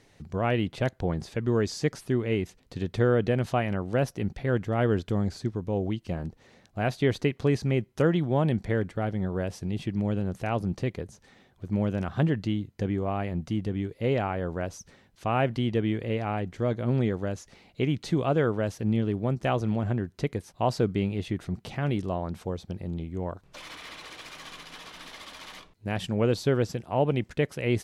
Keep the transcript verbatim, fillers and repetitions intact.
Sobriety checkpoints February sixth through eighth to deter, identify, and arrest impaired drivers during Super Bowl weekend. Last year, state police made thirty-one impaired driving arrests and issued more than one thousand tickets. With more than one hundred D W I and D W A I arrests, five D W A I drug-only arrests, eighty-two other arrests, and nearly one thousand one hundred tickets also being issued from county law enforcement in New York. National Weather Service in Albany predicts a